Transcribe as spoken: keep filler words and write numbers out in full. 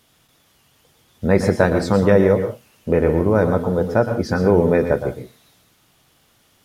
Nahiz eta gizon jaio, bere burua emakumetzat izan du umeetatik.